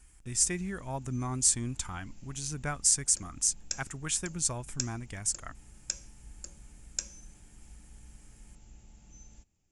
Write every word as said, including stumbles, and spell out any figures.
They stayed here all the monsoon time, which is about six months, after which they resolved for Madagascar.